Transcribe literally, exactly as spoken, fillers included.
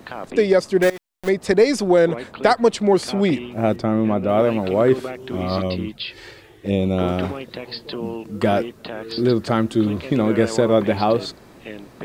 Copy. Yesterday made today's win right that much more sweet. I had time with my daughter and my wife, um, and uh, got a little time to, you know, get settled at the house.